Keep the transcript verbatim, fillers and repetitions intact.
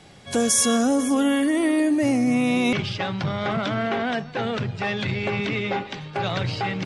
तसव्वुर में शमा तो जली रोशन